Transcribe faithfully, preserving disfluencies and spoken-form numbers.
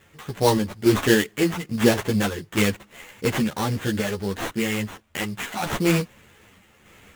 performance booster isn't just another gift, it's an unforgettable experience, and trust me,